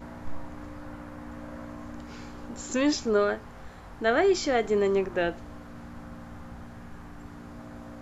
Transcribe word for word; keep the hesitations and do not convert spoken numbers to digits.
смешно давай еще один анекдот